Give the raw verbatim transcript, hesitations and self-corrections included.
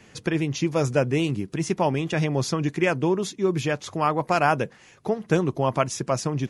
preventivas da dengue, principalmente a remoção de criadouros e objetos com água parada, contando com a participação de